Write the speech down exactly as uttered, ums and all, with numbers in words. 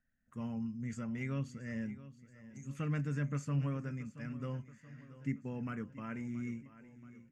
con mis amigos. Eh, y usualmente siempre son juegos de Nintendo, tipo Mario Party,